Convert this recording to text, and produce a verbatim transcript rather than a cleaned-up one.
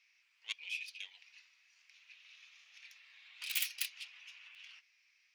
в одну систему.